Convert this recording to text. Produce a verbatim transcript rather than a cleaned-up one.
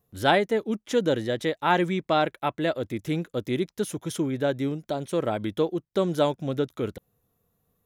जायते उच्च दर्ज्याचे RV. Park आपल्या अतिथींक अतिरिक्त सुखसुविधा दिवन तांचो राबितो उत्तम जावंक मदत करतात.